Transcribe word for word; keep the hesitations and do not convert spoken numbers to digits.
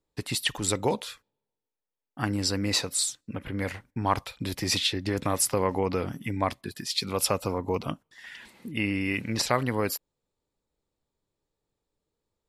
статистику за год, а не за месяц, например, март две тысячи девятнадцатого года и март две тысячи двадцатого года, и не сравнивают